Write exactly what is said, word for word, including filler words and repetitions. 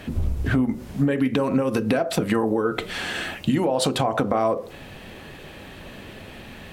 who maybe don't know the depth of your work, you also talk about